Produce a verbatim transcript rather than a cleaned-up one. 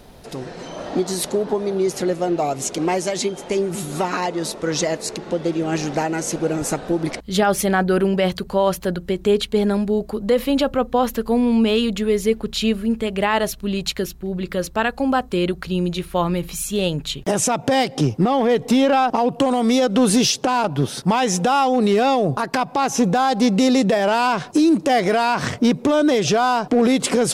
Me desculpa o ministro Lewandowski, mas a gente tem vários projetos que poderiam ajudar na segurança pública. Já o senador Humberto Costa, do P T de Pernambuco, defende a proposta como um meio de o executivo integrar as políticas públicas para combater o crime de forma eficiente. Essa P E C não retira a autonomia dos estados, mas dá à União a capacidade de liderar, integrar e planejar políticas